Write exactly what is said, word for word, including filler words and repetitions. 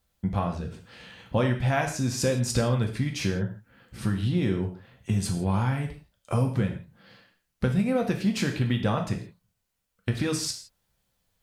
positive. While your past is set in stone, the future for you is wide open. But thinking about the future can be daunting. It feels